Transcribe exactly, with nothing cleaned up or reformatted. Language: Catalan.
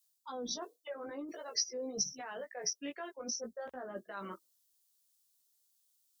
El joc té una introducció inicial que explica el concepte de la trama.